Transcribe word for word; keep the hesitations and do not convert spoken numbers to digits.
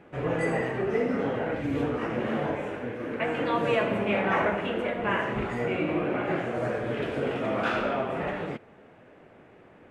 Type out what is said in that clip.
I think I'll be able to hear and I'll repeat it back to...